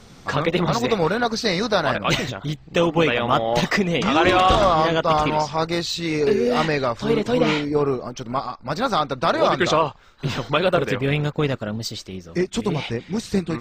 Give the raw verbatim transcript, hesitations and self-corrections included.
かけてましたね。あのことも連絡してん言うたないの。言った覚えが全くねえ。上がるよ。あんた、あの、激しい雨が降る夜。ちょっとま、待ちなさい、あんた誰よ、あんた。いや、お前が誰だよ。病院が恋だから無視していいぞ。え、ちょっと待って、無視せんといて。